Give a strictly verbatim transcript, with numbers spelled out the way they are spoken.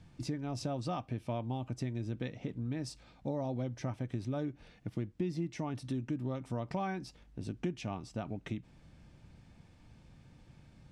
beating ourselves up if our marketing is a bit hit and miss or our web traffic is low. If we're busy trying to do good work for our clients, there's a good chance that will keep